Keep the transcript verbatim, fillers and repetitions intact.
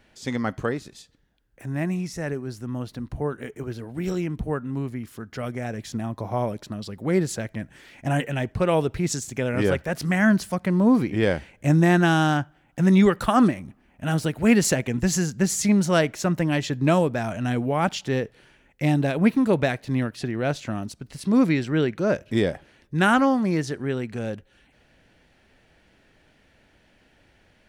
singing my praises. And then he said it was the most important, it was a really important movie for drug addicts and alcoholics. And I was like, wait a second. And I and I put all the pieces together and I was yeah. like, that's Maron's fucking movie. Yeah. And then uh and then You Were Coming. And I was like, wait a second, this is this seems like something I should know about. And I watched it, and uh, we can go back to New York City restaurants, but this movie is really good. Yeah. Not only is it really good,